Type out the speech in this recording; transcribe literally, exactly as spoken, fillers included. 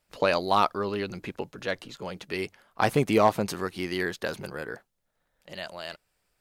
play a lot earlier than people project he's going to be. I think the offensive rookie of the year is Desmond Ridder in Atlanta.